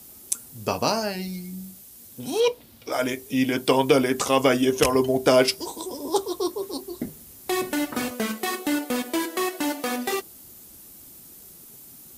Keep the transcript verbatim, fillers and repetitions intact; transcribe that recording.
Bye bye. Allez, il est temps d'aller travailler, faire le montage.